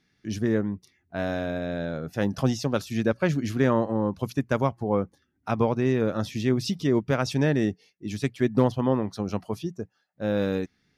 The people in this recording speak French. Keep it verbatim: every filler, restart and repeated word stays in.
je vais euh, faire une transition vers le sujet d'après. Je, je voulais en, en profiter de t'avoir pour euh, aborder un sujet aussi qui est opérationnel et, et je sais que tu es dedans en ce moment, donc j'en profite. Euh,